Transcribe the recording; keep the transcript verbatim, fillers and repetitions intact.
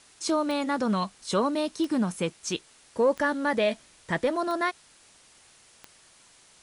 照明などの照明器具の設置、交換まで建物内